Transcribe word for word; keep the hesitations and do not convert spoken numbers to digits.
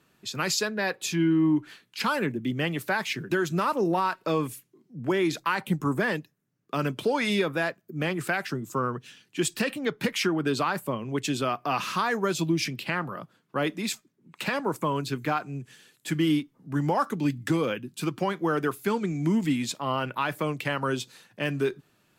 and I send that to China to be manufactured, there's not a lot of ways I can prevent an employee of that manufacturing firm just taking a picture with his iPhone, which is a, a high-resolution camera, right? These camera phones have gotten to be remarkably good to the point where they're filming movies on iPhone cameras, and the